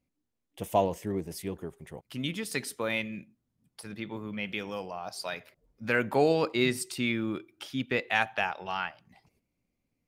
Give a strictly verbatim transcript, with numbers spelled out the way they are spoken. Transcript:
to follow through with this yield curve control. Can you just explain to the people who may be a little lost, like their goal is to keep it at that line?